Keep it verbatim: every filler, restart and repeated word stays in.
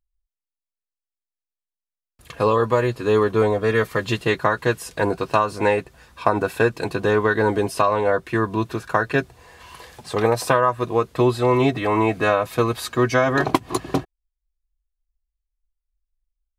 Hello everybody, today we're doing a video for G T A car kits and the two thousand eight Honda Fit, and today we're going to be installing our pure Bluetooth car kit. So we're going to start off with what tools you'll need. You'll need a Phillips screwdriver.